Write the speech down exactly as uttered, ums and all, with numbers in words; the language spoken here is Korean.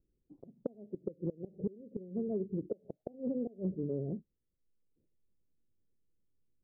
작가가 직접 그랬나? 괜히 그런 생각이 들 것 같다는 생각은 드네요.